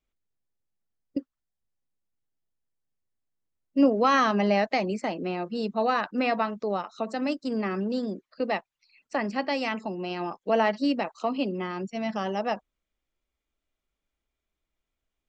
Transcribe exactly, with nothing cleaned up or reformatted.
หนูว่ามันแล้วแต่นิสัยแมวพี่เพราะว่าแมวบางตัวเขาจะไม่กินน้ำนิ่งคือแบบสัญชาตญาณของแมวอ่ะเวลาที่แบบเขาเห็นน้ำใช่ไหมคะแล้วแบบ